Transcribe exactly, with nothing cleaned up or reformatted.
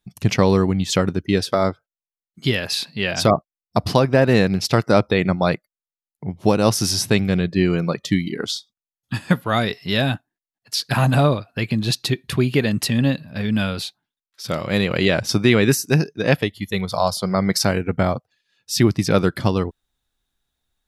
controller when you started the P S five? Yes. Yeah. So I plug that in and start the update, and I'm like, what else is this thing going to do in like two years? Right. Yeah. It's, I know they can just t- tweak it and tune it. Who knows? So anyway, yeah. So anyway, this the, the F A Q thing was awesome. I'm excited about see what these other color